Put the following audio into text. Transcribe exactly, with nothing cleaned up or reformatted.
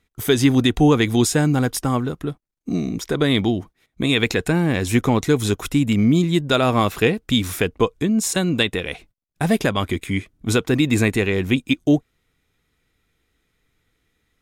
Vous faisiez vos dépôts avec vos scènes dans la petite enveloppe, là. Hum, c'était bien beau. Mais avec le temps, à ce vieux compte-là vous a coûté des milliers de dollars en frais, puis vous ne faites pas une scène d'intérêt. Avec la banque Q, vous obtenez des intérêts élevés et aucun